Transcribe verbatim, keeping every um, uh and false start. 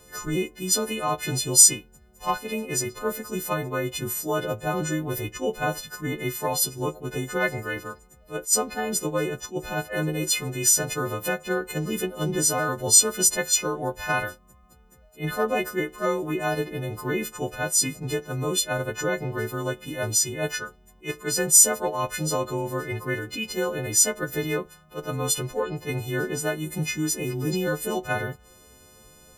These are the options you'll see. Pocketing is a perfectly fine way to flood a boundary with a toolpath to create a frosted look with a drag engraver. But sometimes the way a toolpath emanates from the center of a vector can leave an undesirable surface texture or pattern. In Carbide Create Pro, we added an engrave toolpath so you can get the most out of a drag engraver like the M C Etcher. It presents several options I'll go over in greater detail in a separate video, but the most important thing here is that you can choose a linear fill pattern